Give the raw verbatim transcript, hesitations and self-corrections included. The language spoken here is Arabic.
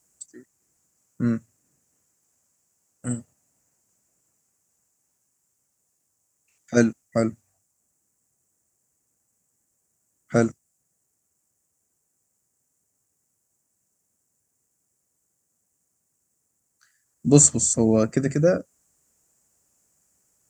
إمم. إمم. حلو، حلو. حلو. بُص، بُص، هو كده، كده